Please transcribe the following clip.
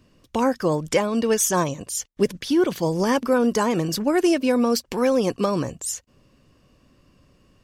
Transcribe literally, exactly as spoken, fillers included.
Sparkle down to a science with beautiful lab-grown diamonds worthy of your most brilliant moments.